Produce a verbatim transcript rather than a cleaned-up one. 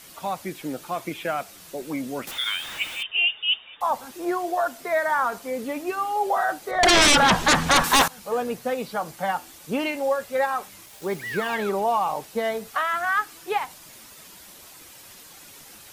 coffees from the coffee shop, but we worked. Oh, you worked it out, did you? You worked it out. Well, let me tell you something, pal. You didn't work it out with Johnny Law, okay? Uh-huh, yes.